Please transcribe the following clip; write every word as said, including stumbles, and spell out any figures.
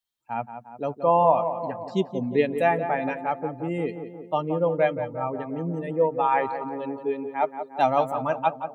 ครับแล้วก็อย่างที่ผมเรียนแจ้งไปนะครับคุณพี่ตอนนี้โรงแรมของเรายังไม่มีนโยบายทวงเงินคืนครับแต่เราสามารถอัป